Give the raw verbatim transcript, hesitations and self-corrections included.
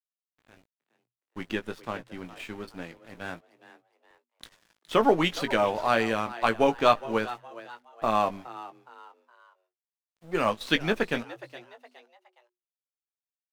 And we give this time to you in Yeshua's name. Amen. Several weeks ago, I uh, I woke up with, um, you know, significant